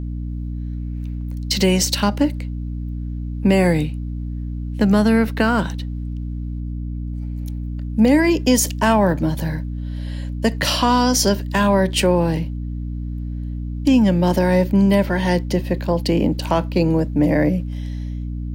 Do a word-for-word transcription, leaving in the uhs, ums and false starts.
Today's topic: Mary, the Mother of God. Mary is our mother, the cause of our joy. Being a mother, I have never had difficulty in talking with Mary,